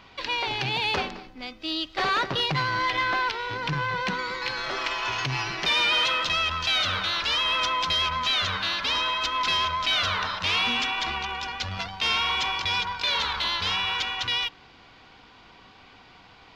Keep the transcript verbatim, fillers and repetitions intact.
नदी का किनारा